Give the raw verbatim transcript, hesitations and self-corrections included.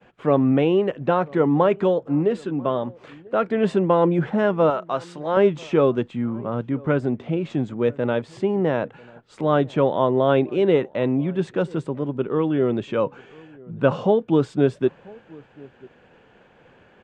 from Maine, Doctor Michael Nissenbaum. Doctor Nissenbaum, you have a, a slideshow that you uh, do presentations with, and I've seen that slideshow online in it, and you discussed this a little bit earlier in the show, the hopelessness that